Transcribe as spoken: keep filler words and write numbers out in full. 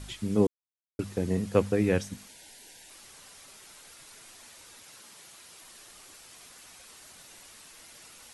Şimdi oturup hani kafayı yersin.